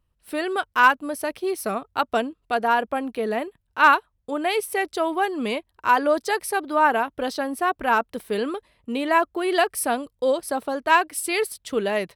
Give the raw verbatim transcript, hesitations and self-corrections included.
Film आत्मसखीसँ अपन पदार्पण कयलनि आ उन्नैस सए चौबन मे आलोचकसब द्वारा प्रशंसा प्राप्त फिल्म नीलाकुयिलक सङ्ग ओ सफलताक शीर्ष छूलथि।